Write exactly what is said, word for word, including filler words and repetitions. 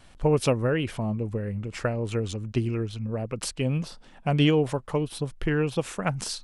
Poets are very fond of wearing the trousers of dealers in rabbit skins and the overcoats of peers of France.